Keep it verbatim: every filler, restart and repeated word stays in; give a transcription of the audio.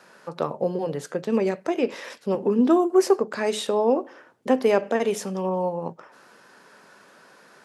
だとは思うんですけど、でもやっぱりその運動不足解消だとやっぱりその